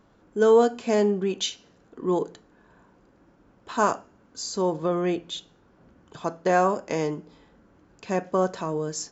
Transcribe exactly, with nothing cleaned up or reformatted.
Lower Kent Ridge Road, Parc Sovereign Hotel and Keppel Towers